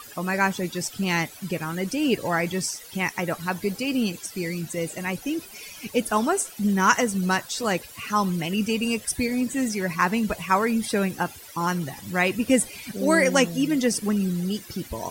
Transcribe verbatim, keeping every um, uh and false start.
oh my gosh, I just can't get on a date, or I just can't, I don't have good dating experiences. And I think it's almost not as much like how many dating experiences you're having, but how are you showing up on them, right? Because, or like even just when you meet people,